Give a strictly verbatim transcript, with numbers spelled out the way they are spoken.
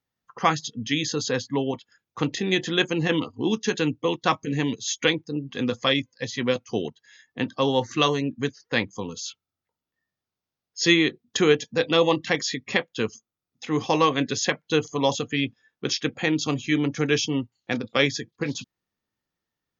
Christ Jesus as Lord. Continue to live in him, rooted and built up in him, strengthened in the faith as you were taught, and overflowing with thankfulness. See to it that no one takes you captive through hollow and deceptive philosophy which depends on human tradition and the basic principles